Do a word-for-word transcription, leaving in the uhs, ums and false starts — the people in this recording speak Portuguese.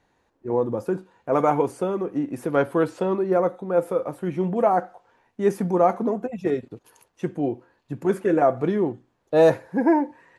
eu ando bastante, ela vai roçando e, e você vai forçando e ela começa a surgir um buraco. E esse buraco não tem jeito. Tipo, depois que ele abriu, é.